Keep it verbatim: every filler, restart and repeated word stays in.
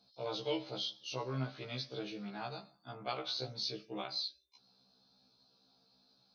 A les golfes s'obre una finestra geminada amb arcs semicirculars.